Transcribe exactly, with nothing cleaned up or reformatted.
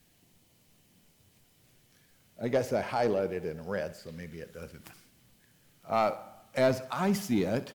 I guess I highlighted in red, so maybe it doesn't. Uh, as I see it,